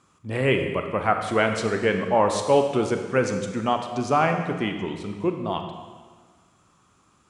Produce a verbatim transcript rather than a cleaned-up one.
Nay, but perhaps you answer again, our sculptors at present do not design cathedrals and could not.